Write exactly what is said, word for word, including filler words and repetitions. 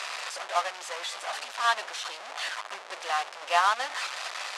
und Organisations auf die Fahne geschrieben und begleiten gerne